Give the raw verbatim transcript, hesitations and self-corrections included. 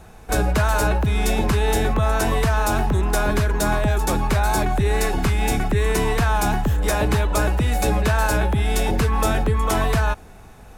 Это ты не моя, ну наверное пока. Где ты, где я? Я небо, ты земля, видимо не моя.